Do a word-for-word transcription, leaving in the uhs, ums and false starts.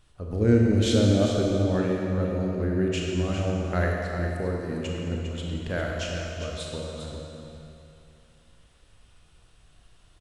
A balloon was sent up in the morning, but only reached a mile in height before the instrument was detached by slopes.